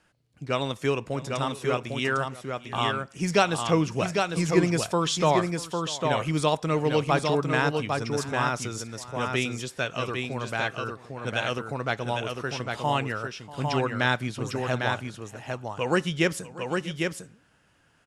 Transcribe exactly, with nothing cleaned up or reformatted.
Got on the field at points in time throughout the year. Throughout the year, um, he's gotten his toes wet. He's gotten his he's toes getting his first start. He's getting his first start. You know, he was often overlooked you know, by Jordan Matthews by in this classes, in this class, you know, being just that other cornerback, or that other cornerback along with Christian Conyer when Jordan Matthews was the headline. But Ricky Gibson, but Ricky Gibson.